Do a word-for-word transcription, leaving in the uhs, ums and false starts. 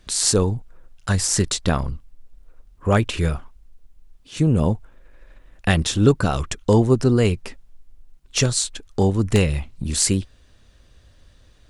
So I sit down, right here, you know, and look out over the lake. Just over there, you see.